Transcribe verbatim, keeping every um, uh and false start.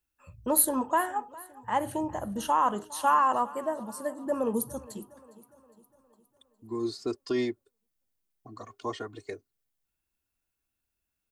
نص المكعب، عارف انت بشعرة شعرة كده بسيطة جدا من جوزة الطيب. جوزة الطيب؟ ما جربتهاش قبل كده.